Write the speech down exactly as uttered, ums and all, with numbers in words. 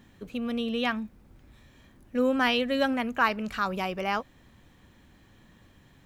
คือพิมพ์มณีหรือยังรู้ไหมเรื่องนั้นกลายเป็นข่าวใหญ่ไปแล้ว